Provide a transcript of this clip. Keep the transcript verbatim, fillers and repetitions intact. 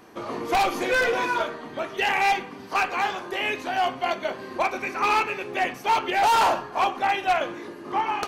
Zo simpel is het! Want jij gaat de hele teringzooi oppakken! Want het is aan in de tank, snap je? Ah! Oké okay, dan! Kom op!